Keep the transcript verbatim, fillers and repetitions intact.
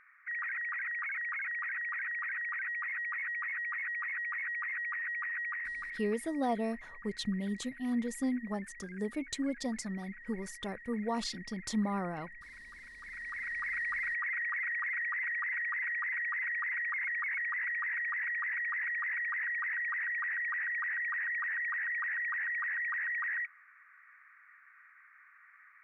Here is a letter which Major Anderson wants delivered to a gentleman who will start for Washington tomorrow.